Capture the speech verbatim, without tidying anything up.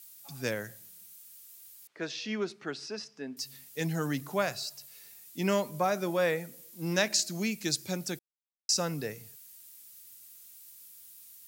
there because she was persistent in her request. You know, by the way, next week is Pentecost Sunday.